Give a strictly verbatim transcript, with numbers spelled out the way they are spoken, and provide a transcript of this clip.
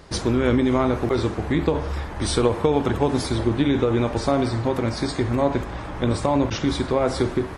Izpolnjuje minimalne pogoje za upokojitev, bi se lahko v prihodnosti zgodili, da bi na posameznih notranjih enotah enostavno prišli v situacijo,